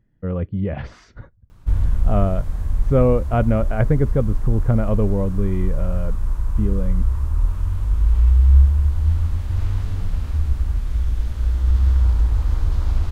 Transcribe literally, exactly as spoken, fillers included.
or like yes. uh, so I don't know. I think it's got this cool kind of otherworldly uh, feeling.